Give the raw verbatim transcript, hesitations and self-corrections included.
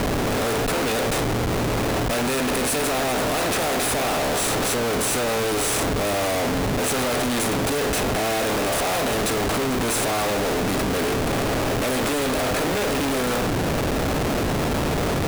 permit. And then it says I have untracked files. So it says, um, it says I can use the git add and then a file name to include this file and what will be committed. And again, a commit here